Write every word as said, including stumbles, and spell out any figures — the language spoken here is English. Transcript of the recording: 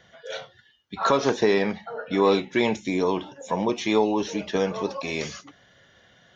Because of him, you are a green field from which he always returns with game.